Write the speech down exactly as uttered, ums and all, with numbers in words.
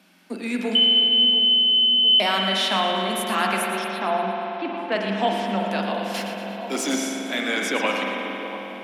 Übung. Sterne schauen, ins Tageslicht schauen. Gibt es da die Hoffnung darauf? Das ist eine sehr häufige